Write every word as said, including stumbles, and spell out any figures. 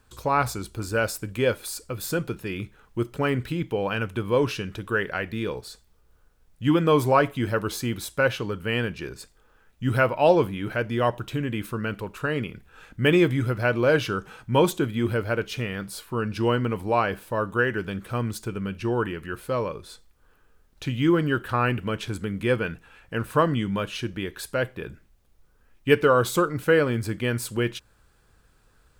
classes possess the gifts of sympathy with plain people and of devotion to great ideals. You and those like you have received special advantages. You have all of you had the opportunity for mental training. Many of you have had leisure. Most of you have had a chance for enjoyment of life far greater than comes to the majority of your fellows. To you and your kind much has been given, and from you much should be expected. Yet there are certain failings against which